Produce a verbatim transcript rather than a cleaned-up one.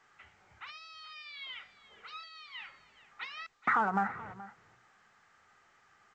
好了吗？